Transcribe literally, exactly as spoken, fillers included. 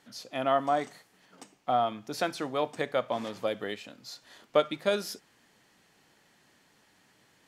And our mic, um, the sensor will pick up on those vibrations. But because